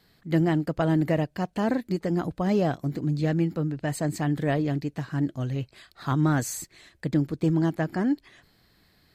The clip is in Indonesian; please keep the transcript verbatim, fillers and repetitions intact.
dengan kepala negara Qatar di tengah upaya untuk menjamin pembebasan sandera yang ditahan oleh Hamas. Gedung Putih mengatakan